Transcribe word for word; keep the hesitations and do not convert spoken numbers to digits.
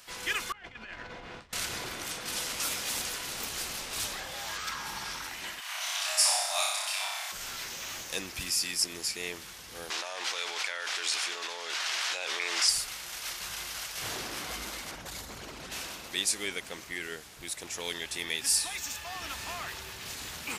Get a frag in there! It's all out to kill. N P Cs in this game, or non-playable characters if you don't know what that means. Basically the computer who's controlling your teammates. This place is falling apart!